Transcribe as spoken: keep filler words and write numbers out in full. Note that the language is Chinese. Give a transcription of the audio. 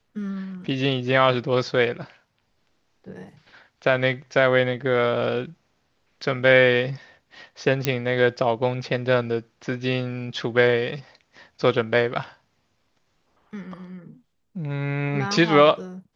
嗯，毕竟已经二十多岁了。对，在那在为那个准备申请那个找工签证的资金储备做准备吧。嗯嗯嗯，嗯，蛮其实主要好的。